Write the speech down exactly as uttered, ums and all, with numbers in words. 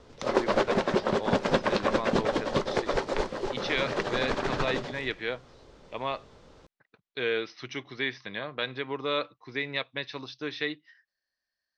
Hadi yukarı. O eleman dosyası içiyor ve kazayı yine yapıyor. Ama e, suçu Kuzey üstleniyor. Bence burada Kuzey'in yapmaya çalıştığı şey